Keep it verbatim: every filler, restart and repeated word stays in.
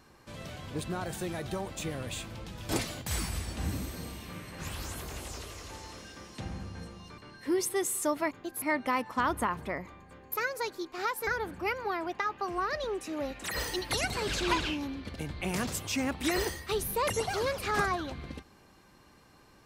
There's not a thing I don't cherish. Who's this silver-haired guy Cloud's after? Sounds like he passed out of Grimoire without belonging to it. An anti-champion. An ant champion? I said the anti!